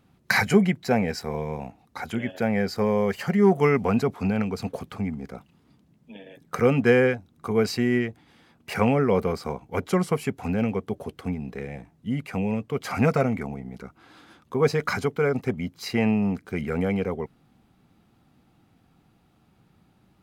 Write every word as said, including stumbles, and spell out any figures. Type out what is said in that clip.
가족 입장에서 가족 네. 입장에서 혈육을 먼저 보내는 것은 고통입니다. 네. 그런데 그것이 병을 얻어서 어쩔 수 없이 보내는 것도 고통인데 이 경우는 또 전혀 다른 경우입니다. 그것이 가족들한테 미친 그 영향이라고